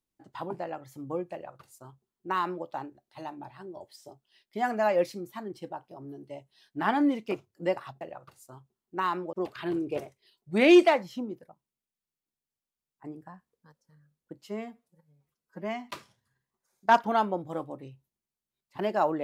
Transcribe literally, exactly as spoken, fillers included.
밥을 달라고 그래서 뭘 달라고 그랬어? 나 아무것도 안 달란 말 한 거 없어. 그냥 내가 열심히 사는 죄밖에 없는데 나는 이렇게 내가 밥 달라고 그랬어. 나 아무것도 가는 게 왜 이다지 힘이 들어? 아닌가? 맞아. 그치? 네. 그래? 나 돈 한번 벌어보리. 자네가 원래